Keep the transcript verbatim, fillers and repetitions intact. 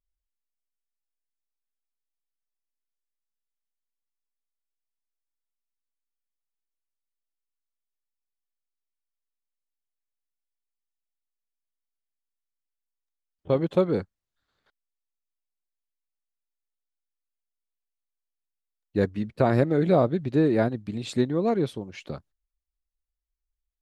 Tabii tabii. Ya bir, bir tane hem öyle abi bir de yani bilinçleniyorlar ya sonuçta.